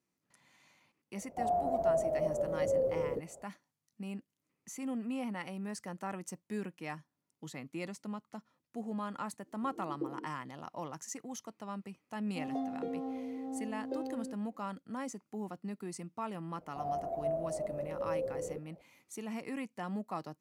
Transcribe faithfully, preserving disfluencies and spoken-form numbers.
Ja sitten jos puhutaan siitä ihan sitä naisen äänestä, niin sinun miehenä ei myöskään tarvitse pyrkiä, usein tiedostamatta, puhumaan astetta matalammalla äänellä ollaksesi uskottavampi tai miellyttävämpi. Sillä tutkimusten mukaan naiset puhuvat nykyisin paljon matalammalta kuin vuosikymmeniä aikaisemmin, sillä he yrittää mukautua